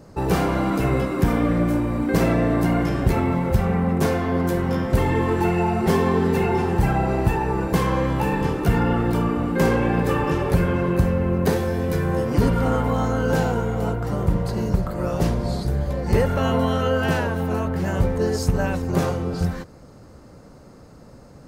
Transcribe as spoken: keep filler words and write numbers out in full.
Life lost.